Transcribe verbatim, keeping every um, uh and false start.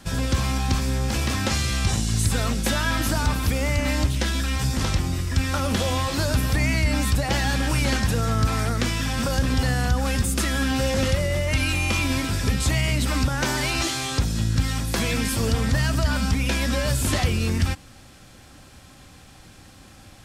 Sometimes I think of all the things that we have done, but now it's too late to change my mind. Things will never be the same.